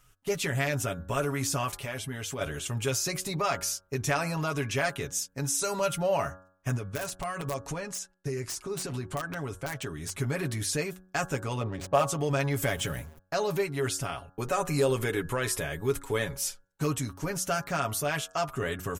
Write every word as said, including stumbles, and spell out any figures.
Get your hands on buttery soft cashmere sweaters from just sixty bucks, Italian leather jackets, and so much more. And the best part about Quince, they exclusively partner with factories committed to safe, ethical, and responsible manufacturing. Elevate your style without the elevated price tag with Quince. Go to quince.com slash upgrade for